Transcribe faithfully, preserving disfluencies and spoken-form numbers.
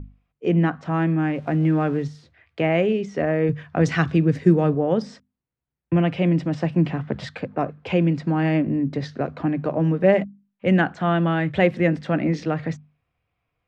In that time, I, I knew I was gay, so I was happy with who I was. When I came into my second cap, I just like came into my own and just like kind of got on with it. In that time, I played for the under twenties, like I said.